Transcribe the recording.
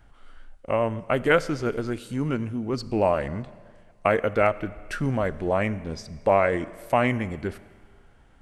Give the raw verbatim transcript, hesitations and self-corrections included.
Um, I guess as a, as a human who was blind, I adapted to my blindness by finding a different